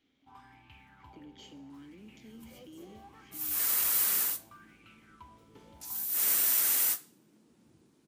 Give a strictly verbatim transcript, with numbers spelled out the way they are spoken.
Включи маленькие феи.